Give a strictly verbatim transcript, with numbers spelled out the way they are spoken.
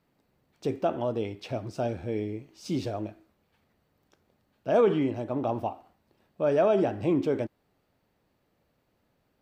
值得我哋詳細去思想嘅。第一個寓言係咁講法，話有位仁兄最近